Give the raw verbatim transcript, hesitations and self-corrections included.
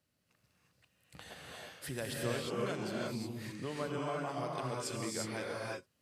Vielleicht sollten wir dann suchen. Nur meine Mama hat immer zu mir gehalten.